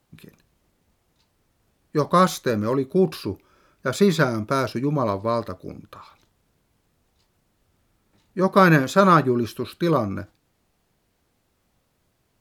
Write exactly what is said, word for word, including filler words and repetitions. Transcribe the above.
Jo kasteemme oli kutsu ja sisään pääsy Jumalan valtakuntaan. Jokainen sananjulistustilanne